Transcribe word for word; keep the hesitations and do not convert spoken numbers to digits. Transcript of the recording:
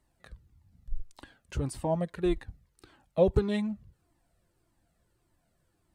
Transformer click, opening,